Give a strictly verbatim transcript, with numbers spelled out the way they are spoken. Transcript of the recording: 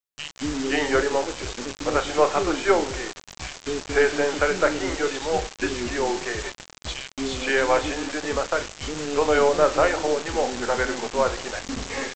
銀よりも無知、私の諭しを受け入れ、聖戦された金よりも知識を受け入れ、知恵は真珠に勝り、どのような財宝にも比べることはできない。